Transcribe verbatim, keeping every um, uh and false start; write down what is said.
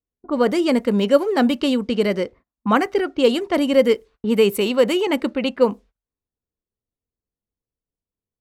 உருவாக்குவது எனக்கு மிகவும் நம்பிக்கையூட்டுகிறது, மனதிருப்தியையும் தருகிறது. இதை செய்வது எனக்கு பிடிக்கும்.